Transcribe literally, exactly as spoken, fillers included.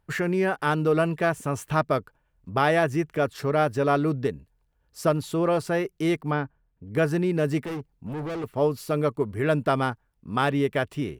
रोशनीय आन्दोलनका संस्थापक बायाजिदका छोरा जलालुद्दिन सन् सोह्र सय एकमा गजनी नजिकै मुगल फौजसँगको भिडन्तमा मारिएका थिए।